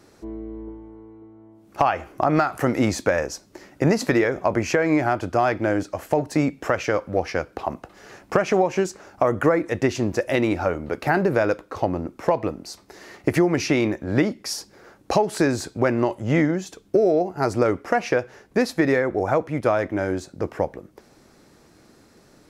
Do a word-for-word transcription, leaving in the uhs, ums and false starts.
Hi, I'm Matt from eSpares. In this video, I'll be showing you how to diagnose a faulty pressure washer pump. Pressure washers are a great addition to any home, but can develop common problems. If your machine leaks, pulses when not used, or has low pressure, this video will help you diagnose the problem.